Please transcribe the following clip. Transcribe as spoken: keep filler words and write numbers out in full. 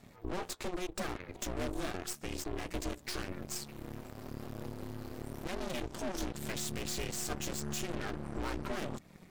What can be done to reverse these negative trends? Many important fish species such as tuna, migrate